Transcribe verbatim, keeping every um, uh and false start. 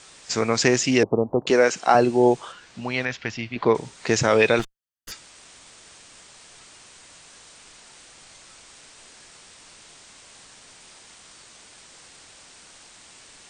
Eso no sé si de pronto quieras algo muy en específico que saber al...